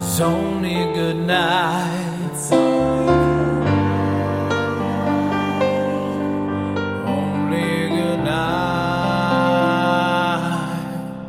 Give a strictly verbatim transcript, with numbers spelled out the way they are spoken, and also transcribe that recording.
It's only a good night. It's only a good night.